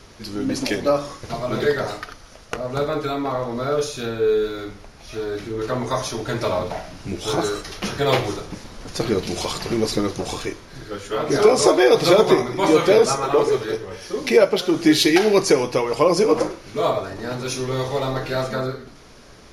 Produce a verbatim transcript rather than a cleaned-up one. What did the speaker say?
אבל רגע, אבל לא הבנתי למה הרב אומר שכאילו לכאן מוכח שהוא כן תלה אותו. מוכח? שכן הרב אותה. צריך להיות מוכח, תמיד מסכים להיות מוכחים. יותר סביר, אתה שאלתי, יותר סביר. כי הפשטות היא שאם הוא רוצה אותה, הוא יכול להחזיר אותה. לא, אבל העניין זה שהוא לא יכול, למה כי אז כזה...